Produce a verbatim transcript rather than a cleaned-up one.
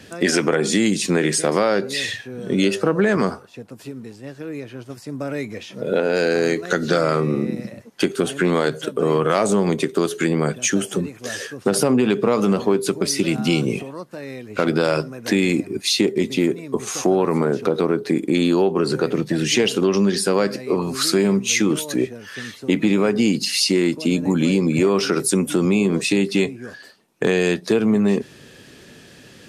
изобразить, нарисовать. Есть проблема. Когда те, кто воспринимает разумом, и те, кто воспринимает чувством. На самом деле правда находится посередине, когда ты все эти формы, которые ты, и образы, которые ты изучаешь, ты должен рисовать в своем чувстве и переводить все эти игулим, йошер, цимцумим, все эти э, термины